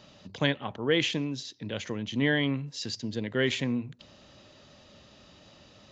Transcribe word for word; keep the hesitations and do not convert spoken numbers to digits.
plant operations, industrial engineering, systems integration,